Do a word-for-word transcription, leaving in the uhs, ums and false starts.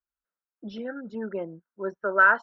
Jim Dugan was the last